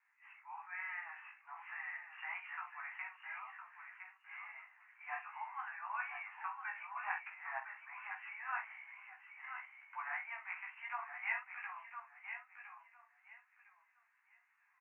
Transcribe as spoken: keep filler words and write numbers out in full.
Si vos ves, no sé, Jason, por ejemplo, por ejemplo eh, y a los ojos de hoy son películas que han envejecido y, y por ahí envejecieron bien, pero bien, pero